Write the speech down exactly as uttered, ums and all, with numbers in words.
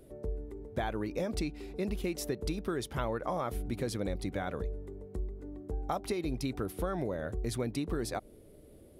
Battery empty indicates that Deeper is powered off because of an empty battery. Updating Deeper firmware is when Deeper is